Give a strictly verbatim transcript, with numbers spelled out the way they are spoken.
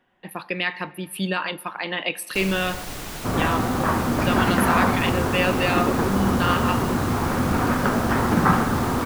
einfach gemerkt habe, wie viele einfach eine extreme, ja, wie soll man das sagen, eine sehr, sehr unnahrhafte